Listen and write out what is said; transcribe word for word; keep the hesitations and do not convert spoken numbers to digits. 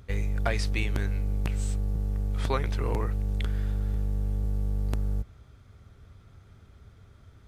a ice beam and f flamethrower.